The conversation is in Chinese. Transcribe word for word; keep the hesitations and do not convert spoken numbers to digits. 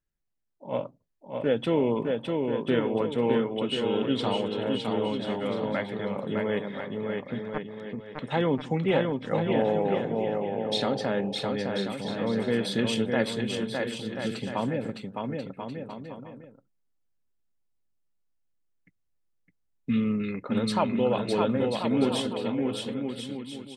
哦哦对，就对，就对我就就是日常我现在是用这个 MacBook，因为因为它不太用充电，然后想起来你想起来就充，然后你可以随时带随时带随时就挺方便的，挺方便的，方便的，方便的。嗯，可能差不多吧。我的那个屏幕是屏幕屏幕屏幕。